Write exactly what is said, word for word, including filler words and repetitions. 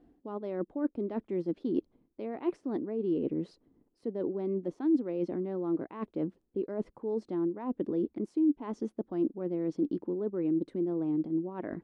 While they are poor conductors of heat, they are excellent radiators, so that when the sun's rays are no longer active, the Earth cools down rapidly and soon passes the point where there is an equilibrium between the land and water.